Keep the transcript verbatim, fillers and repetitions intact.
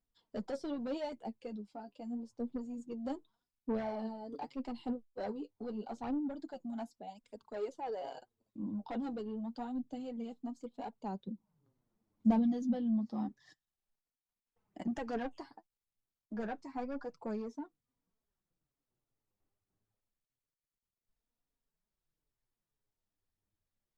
اتصلوا بيا اتأكدوا، فكان الستاف لذيذ جدا والأكل كان حلو قوي، والأسعار برضو كانت مناسبة، يعني كانت كويسة على مقارنة بالمطاعم التانية اللي هي في نفس الفئة بتاعته. ده بالنسبة للمطاعم. انت جربت ح- جربت حاجة وكانت كويسة؟